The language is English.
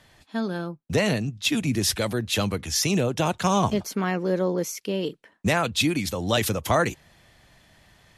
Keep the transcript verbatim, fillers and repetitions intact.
Hello. Then Judy discovered Chumba Casino dot com. It's my little escape. Now Judy's the life of the party.